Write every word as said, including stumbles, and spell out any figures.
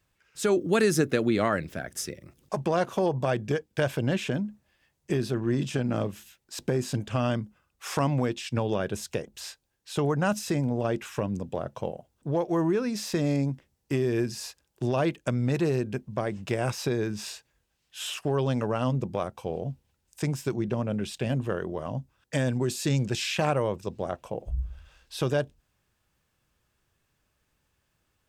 So what is it that we are in fact seeing? A black hole, by de- definition, is a region of space and time from which no light escapes. So we're not seeing light from the black hole. What we're really seeing is light emitted by gases swirling around the black hole, things that we don't understand very well, and we're seeing the shadow of the black hole. So that